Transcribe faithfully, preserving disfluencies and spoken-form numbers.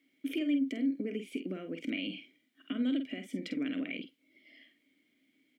feeling don't really sit well with me. I'm not a person to run away.